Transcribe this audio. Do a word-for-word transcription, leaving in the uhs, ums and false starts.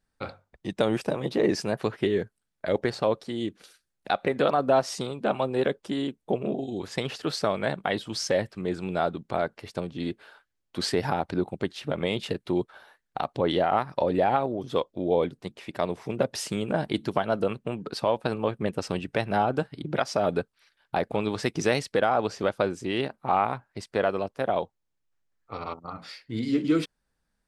Ah, Então, justamente é isso, né? Porque é o pessoal que aprendeu a nadar assim da maneira que, como sem instrução, né? Mas o certo mesmo nado para questão de tu ser rápido competitivamente é tu apoiar, olhar, os ó- o óleo tem que ficar no fundo da piscina e tu vai nadando com, só fazendo movimentação de pernada e braçada. Aí quando você quiser respirar, você vai fazer a respirada lateral. ah. E, e eu